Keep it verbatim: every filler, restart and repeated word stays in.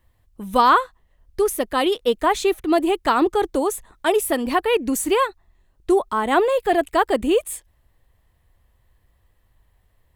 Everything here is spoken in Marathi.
व्वा! तू सकाळी एका शिफ्टमध्ये काम करतोस आणि संध्याकाळी दुसऱ्या! तू आराम नाही करत का कधीच?